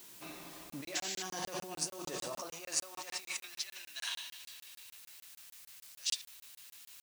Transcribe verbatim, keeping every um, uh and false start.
بأنها تكون زوجته، وقال هي زوجتي في الجنة.